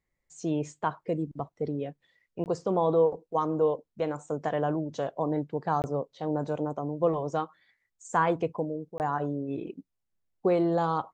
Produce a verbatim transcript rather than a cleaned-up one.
si stack di batterie. In questo modo, quando viene a saltare la luce o nel tuo caso c'è una giornata nuvolosa, sai che comunque hai quella